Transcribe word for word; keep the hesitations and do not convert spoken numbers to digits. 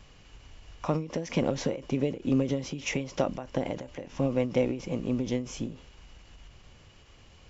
Commuters can also activate the emergency train stop button at the platform when there is an emergency.